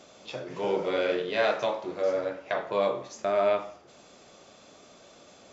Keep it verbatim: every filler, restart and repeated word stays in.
Chat with go her. over, yeah, talk to her, help her out with stuff.